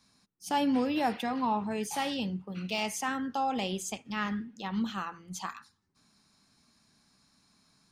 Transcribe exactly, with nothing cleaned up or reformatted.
細妹約左我去西營盤嘅三多利食晏飲下午茶